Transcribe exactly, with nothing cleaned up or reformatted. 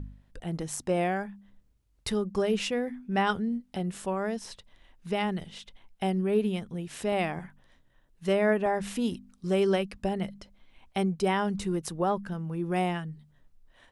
and despair, till glacier, mountain, and forest vanished and radiantly fair. There at our feet lay Lake Bennett, and down to its welcome we ran.